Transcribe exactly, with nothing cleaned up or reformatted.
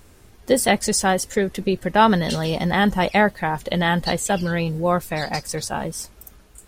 This exercise proved to be predominantly an anti-aircraft and anti-submarine warfare exercise.